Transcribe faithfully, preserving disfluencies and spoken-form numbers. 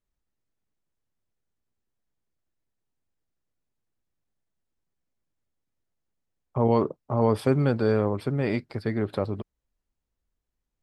هو هو الفيلم ده هو الفيلم ايه الكاتيجوري بتاعته ده؟